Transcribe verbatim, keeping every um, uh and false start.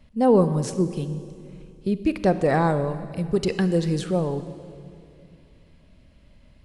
No one was looking. He picked up the arrow and put it under his robe.